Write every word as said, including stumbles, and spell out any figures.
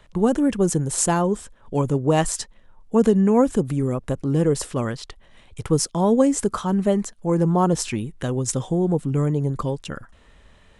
whether it was in the south or the west or the north of Europe that letters flourished, it was always the convent or the monastery that was the home of learning and culture.